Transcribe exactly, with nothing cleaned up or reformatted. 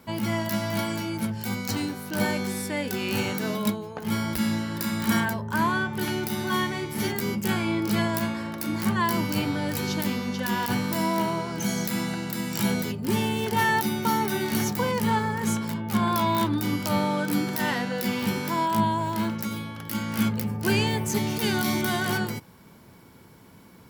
Two flags say it all. How our blue planet's in danger, and how we must change our course. We need our forests with us on board and paddling hard. If we're to kill the